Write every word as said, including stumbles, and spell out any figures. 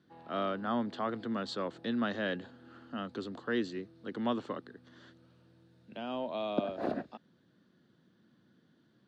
Uh, now I'm talking to myself in my head, because uh, I'm crazy, like a motherfucker. Now, uh...